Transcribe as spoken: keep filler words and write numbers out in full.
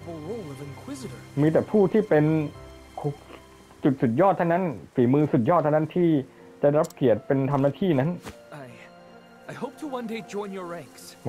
มีแต่ผู้ที่เป็นจุดสุดยอดเท่านั้นฝีมือสุดยอดเท่านั้นที่จะรับเกียรติเป็นทำหน้าที่นั้น